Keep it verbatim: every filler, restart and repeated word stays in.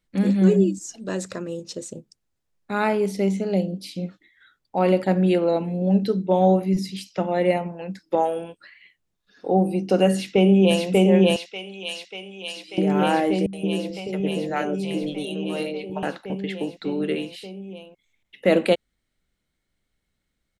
E foi Uhum. isso, basicamente, assim. Ai, isso é excelente. Olha, Camila, muito bom ouvir sua história, muito bom ouvir toda essa experiência de viagem, de ter pesquisado outras línguas, contato com outras culturas. Espero que